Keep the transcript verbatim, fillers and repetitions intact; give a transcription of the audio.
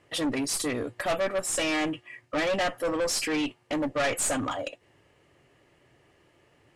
these two, covered with sand, running up the little street in the bright sunlight.